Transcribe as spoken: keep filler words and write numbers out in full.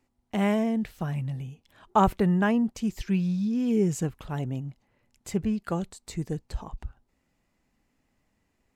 And finally, after ninety-three years of climbing, Tibby got to the top.